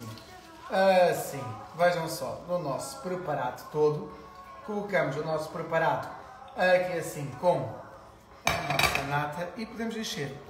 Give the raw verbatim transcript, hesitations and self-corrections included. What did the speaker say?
Assim, vejam só, no nosso preparado todo, colocamos o nosso preparado aqui assim com a nossa nata e podemos encher